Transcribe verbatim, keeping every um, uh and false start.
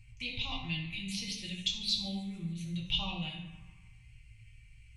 The apartment consisted of two small rooms and a parlour.